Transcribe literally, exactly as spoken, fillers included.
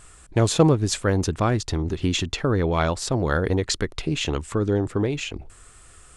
Now some of his friends advised him that he should tarry a while somewhere in expectation of further information.